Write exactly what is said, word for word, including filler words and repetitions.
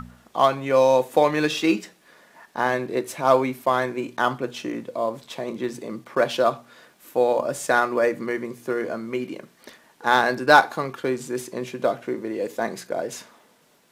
on your formula sheet, and it's how we find the amplitude of changes in pressure for a sound wave moving through a medium. And that concludes this introductory video. Thanks guys.